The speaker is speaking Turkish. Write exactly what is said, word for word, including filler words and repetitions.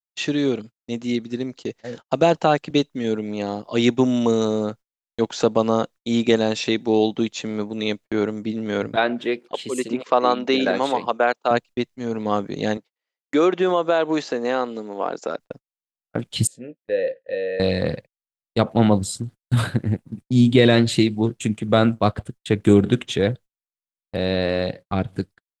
Şaşırıyorum. Ne diyebilirim ki? Evet. Haber takip etmiyorum ya. Ayıbım mı? Yoksa bana iyi gelen şey bu olduğu için mi bunu yapıyorum bilmiyorum. Bence Apolitik kesinlikle falan iyi değilim gelen ama şey. haber takip etmiyorum abi. Yani gördüğüm haber buysa ne anlamı var zaten? Abi kesinlikle eee, yapmamalısın. İyi gelen şey bu. Çünkü ben baktıkça, gördükçe eee, artık